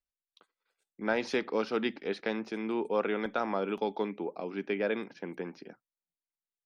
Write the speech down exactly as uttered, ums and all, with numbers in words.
Naizek osorik eskaintzen du orri honetan Madrilgo Kontu Auzitegiaren sententzia.